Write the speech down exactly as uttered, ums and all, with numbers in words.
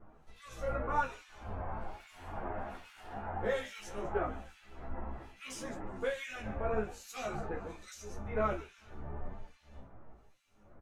Hermano, ellos nos llaman. Nos esperan para alzarse contra sus tiranos.